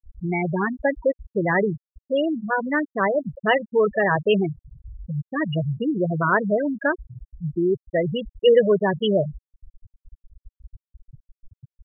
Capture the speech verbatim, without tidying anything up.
मैदान पर कुछ खिलाड़ी खेल भावना शायद घर छोड़कर आते हैं। ऐसा रद्दी व्यवहार है उनका, देख कर ही चिढ़ हो जाती है।